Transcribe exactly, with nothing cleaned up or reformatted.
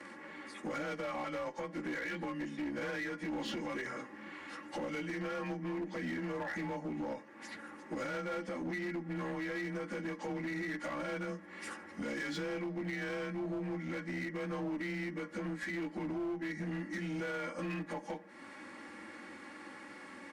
وهذا على قدر عظم الجناية وصغرها. قال الإمام ابن القيم رحمه الله: وهذا تأويل ابن عيينة لقوله تعالى: لا يزال بنيانهم الذي بنوا ريبة في قلوبهم إلا أن تقطع